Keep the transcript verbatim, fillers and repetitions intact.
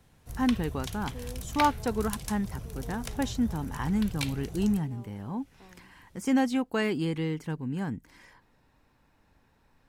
합한 결과가 수학적으로 합한 답보다 훨씬 더 많은 경우를 의미하는데요. 시너지 효과의 예를 들어보면